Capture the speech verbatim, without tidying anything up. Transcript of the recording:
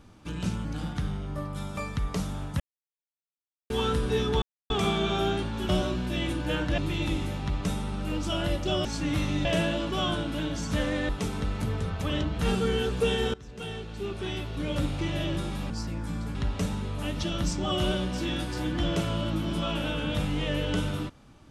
See, I'll understand when everything's meant to be broken. I just want you to know who I am.